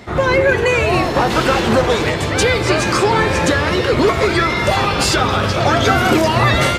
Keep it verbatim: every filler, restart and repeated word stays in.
Byron Eve! I forgot to delete it. Jesus Christ, Daddy! Look at your font size! Are you blind?